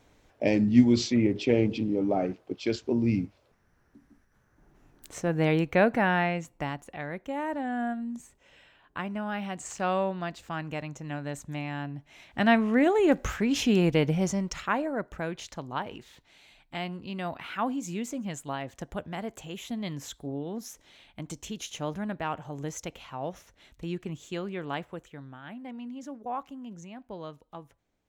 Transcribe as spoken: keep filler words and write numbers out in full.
and you will see a change in your life. But just believe. So there you go, guys. That's Eric Adams. I know I had so much fun getting to know this man, and I really appreciated his entire approach to life and, you know, how he's using his life to put meditation in schools and to teach children about holistic health, that you can heal your life with your mind. I mean, he's a walking example of, of